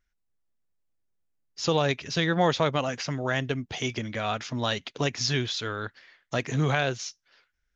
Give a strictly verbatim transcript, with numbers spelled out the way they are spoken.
So like, so you're more talking about like some random pagan god from like like Zeus or like who has